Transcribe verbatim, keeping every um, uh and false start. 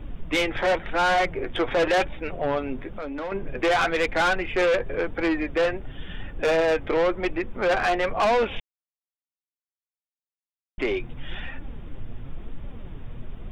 den Vertrag zu verletzen. Und nun der amerikanische Präsident äh, droht mit einem Ausstieg.